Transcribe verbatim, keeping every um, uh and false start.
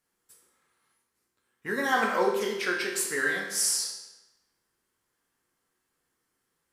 You're going to have an okay church experience.